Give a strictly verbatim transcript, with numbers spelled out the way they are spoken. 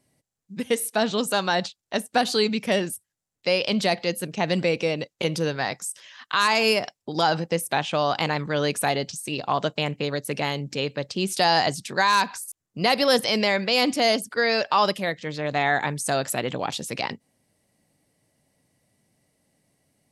this special so much, especially because they injected some Kevin Bacon into the mix. I love this special, and I'm really excited to see all the fan favorites again. Dave Bautista as Drax, Nebula's in there, Mantis, Groot, all the characters are there. I'm so excited to watch this again.